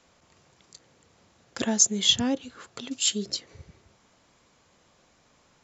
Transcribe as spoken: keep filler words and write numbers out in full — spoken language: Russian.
красный шарик включить